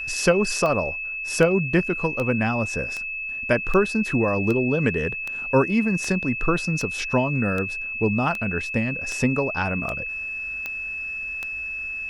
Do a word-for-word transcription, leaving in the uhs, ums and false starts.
so subtle, so difficult of analysis, that persons who are a little limited, or even simply persons of strong nerves, will not understand a single atom of it.